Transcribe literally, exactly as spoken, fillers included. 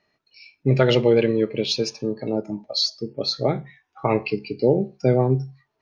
Мы также благодарим ее предшественника на этом посту, посла Пхан Килкитоу, Таиланд,